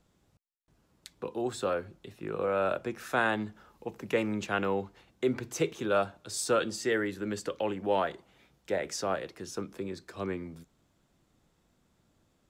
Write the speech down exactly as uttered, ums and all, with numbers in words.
But also, if you're a big fan of the gaming channel, in particular, a certain series with Mister Ollie White, get excited because something is coming